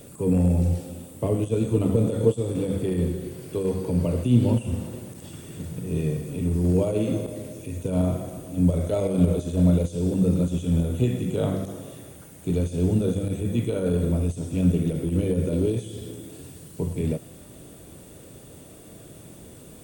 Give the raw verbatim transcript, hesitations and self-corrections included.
Como Pablo ya dijo unas cuantas cosas de las que todos compartimos, eh, el Uruguay está embarcado en lo que se llama la segunda transición energética, que la segunda transición energética es más desafiante que la primera tal vez, porque la